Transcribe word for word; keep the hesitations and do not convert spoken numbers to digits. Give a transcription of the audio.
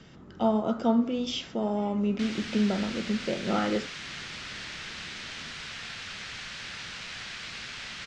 or accomplish for maybe eating but not getting fat. No, I just